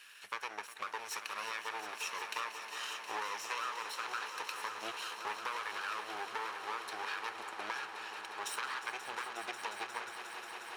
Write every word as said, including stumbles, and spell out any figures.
اللي في مدن سكنية غير اللي في شركات، وازاي اقدر اساعد على التكييفات دي والباور القوي والباور الواطي والحاجات دي كلها. والصراحة فادتني برضه جدا جدا